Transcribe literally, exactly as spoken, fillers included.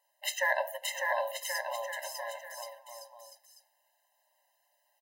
Mixture of the two.